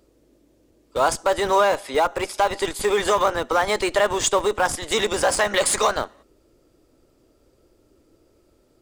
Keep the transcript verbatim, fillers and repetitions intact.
Господин Уэф, я представитель цивилизованной планеты и требую, чтобы вы проследили бы за своим лексиконом.